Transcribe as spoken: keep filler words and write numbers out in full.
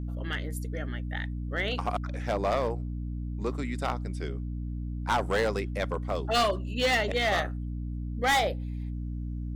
on my Instagram like that, right? Uh, hello, look who you talking to. I rarely ever post. Oh yeah, yeah, right.